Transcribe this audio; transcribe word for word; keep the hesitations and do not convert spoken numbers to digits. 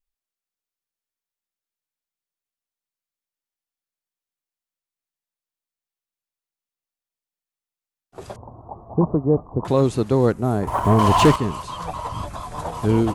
Who forgets to close the door at night on the chickens? Who